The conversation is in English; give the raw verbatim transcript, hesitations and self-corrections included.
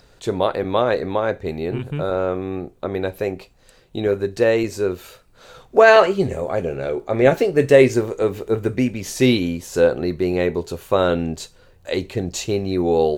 To my, in my, in my opinion, mm-hmm. um, I mean, I think, you know, the days of, well, you know, I don't know. I mean, I think the days of, of, of the B B C certainly being able to fund a continual